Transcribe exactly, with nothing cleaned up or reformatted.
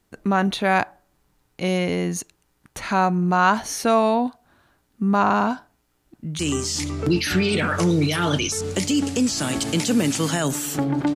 mantra is Tamaso Ma. We create our own realities. A deep insight into mental health.